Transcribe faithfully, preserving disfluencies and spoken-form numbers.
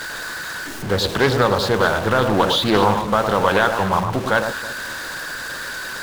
Després de la seva graduació, va treballar com a advocat